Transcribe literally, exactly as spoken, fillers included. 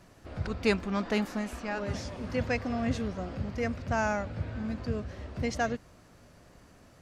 O tempo não tem influenciado? Pois, o tempo é que não ajuda. O tempo está muito... tem estado...